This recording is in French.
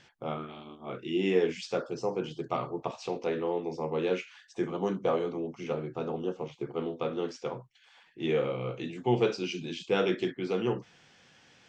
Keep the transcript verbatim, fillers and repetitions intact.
Euh, et juste après ça, en fait, j'étais pas reparti en Thaïlande dans un voyage. C'était vraiment une période où en plus j'arrivais pas à dormir, enfin j'étais vraiment pas bien, et cetera. Et, euh, et du coup, en fait, j'étais j'étais avec quelques amis.